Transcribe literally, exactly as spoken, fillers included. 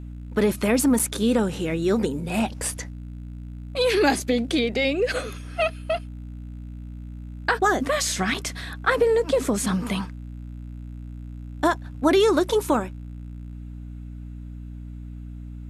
But if there's a mosquito here, you'll be next. You must be kidding. uh, what? That's right. I've been looking for something. Uh, what are you looking for?